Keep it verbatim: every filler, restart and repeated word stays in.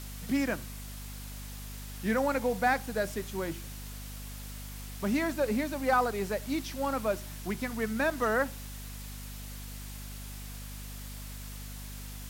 beat him. You don't want to go back to that situation. But here's the, here's the reality, is that each one of us, we can remember